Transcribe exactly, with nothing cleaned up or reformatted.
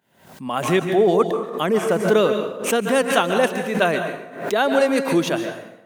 माझे पोट आणि सत्र सध्या चांगल्या स्थितीत आहेत, त्यामुळे मी खुश आहे.